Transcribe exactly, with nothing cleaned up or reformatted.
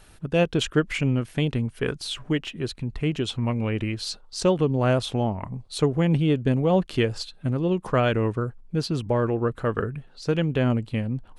But that description of fainting fits, which is contagious among ladies, seldom lasts long, so when he had been well kissed and a little cried over, Missus Bartle recovered, set him down again,